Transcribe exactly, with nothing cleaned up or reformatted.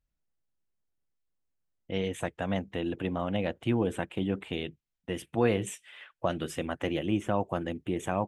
Exactamente, el primado negativo es aquello que después, cuando se materializa o cuando empieza a